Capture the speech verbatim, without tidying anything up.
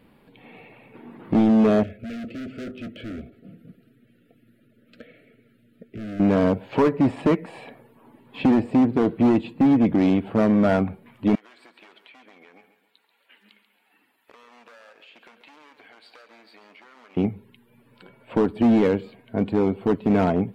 In uh, nineteen thirty-two. In uh, forty-six, she received her PhD degree from um, the University of Tübingen, and uh, she continued her studies in Germany for three years until forty-nine.